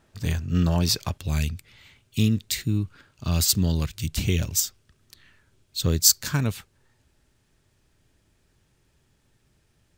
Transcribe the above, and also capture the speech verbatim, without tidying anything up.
the noise applying into uh, smaller details. So it's kind of